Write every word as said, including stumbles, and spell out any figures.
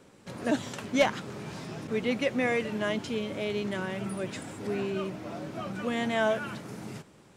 Yeah. We did get married in nineteen eighty-nine, which we went out